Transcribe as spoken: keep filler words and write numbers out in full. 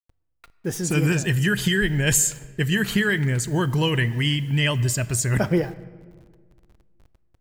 This is so this, if you're hearing this, if you're hearing this, we're gloating. We nailed this episode. Oh, yeah.